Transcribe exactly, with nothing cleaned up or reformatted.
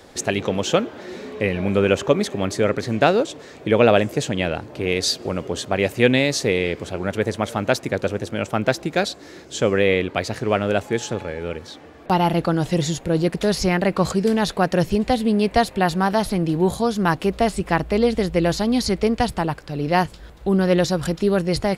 Tal y como son, en el mundo de los cómics, como han sido representados, y luego la Valencia soñada, que es, bueno, pues variaciones, eh, pues algunas veces más fantásticas, otras veces menos fantásticas, sobre el paisaje urbano de la ciudad y sus alrededores. Para reconocer sus proyectos se han recogido unas cuatrocientas viñetas plasmadas en dibujos, maquetas y carteles desde los años setenta hasta la actualidad. Uno de los objetivos de esta